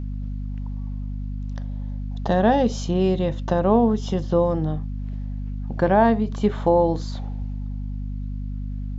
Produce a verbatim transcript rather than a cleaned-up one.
вторая серия второго сезона гравити фолз